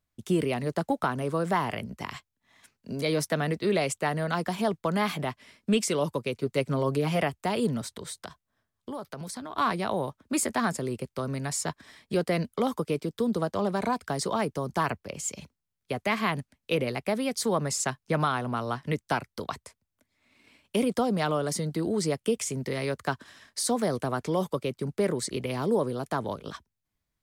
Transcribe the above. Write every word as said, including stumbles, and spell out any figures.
kirjan, jota kukaan ei voi väärentää. Ja jos tämä nyt yleistää, niin on aika helppo nähdä, miksi lohkoketjuteknologia herättää innostusta. Luottamushan on A ja O missä tahansa liiketoiminnassa, joten lohkoketjut tuntuvat olevan ratkaisu aitoon tarpeeseen. Ja tähän edelläkävijät Suomessa ja maailmalla nyt tarttuvat. Eri toimialoilla syntyy uusia keksintöjä, jotka soveltavat lohkoketjun perusideaa luovilla tavoilla.